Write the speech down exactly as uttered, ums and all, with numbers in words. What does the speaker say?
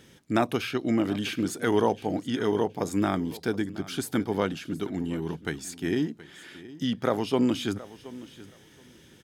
Na to się umawialiśmy z Europą i Europa z nami wtedy, gdy przystępowaliśmy do Unii Europejskiej i praworządność jest